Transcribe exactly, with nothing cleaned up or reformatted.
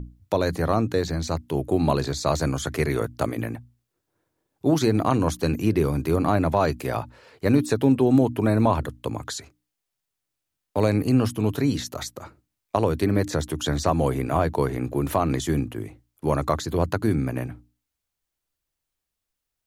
Kappaleet ja ranteeseen sattuu kummallisessa asennossa kirjoittaminen. Uusien annosten ideointi on aina vaikeaa, ja nyt se tuntuu muuttuneen mahdottomaksi. Olen innostunut riistasta. Aloitin metsästyksen samoihin aikoihin kuin Fanny syntyi, vuonna kaksituhattakymmenen.